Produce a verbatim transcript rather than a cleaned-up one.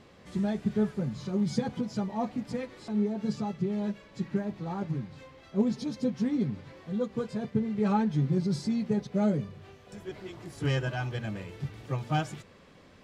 to make a difference. So we sat with some architects and we had this idea to create libraries. It was just a dream. And look what's happening behind you. There's a seed that's growing. This is the thing to swear that I'm going to make. From first